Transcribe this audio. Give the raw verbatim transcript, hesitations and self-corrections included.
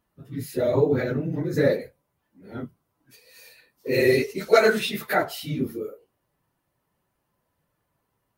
o policial era uma miséria. Né? É, e qual era a justificativa?